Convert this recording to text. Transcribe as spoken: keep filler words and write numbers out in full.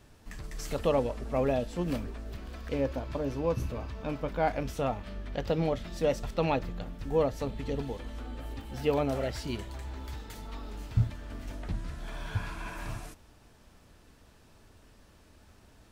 с которого управляют судном, это производство эм пэ ка эм эс а. Это морсвязь автоматика, город Санкт-Петербург. Сделано в России.